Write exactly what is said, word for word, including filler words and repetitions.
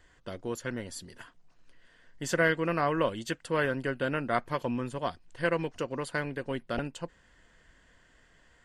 라고 설명했습니다. 이스라엘군은 아울러 이집트와 연결되는 라파 검문소가 테러 목적으로 사용되고 있다는 첩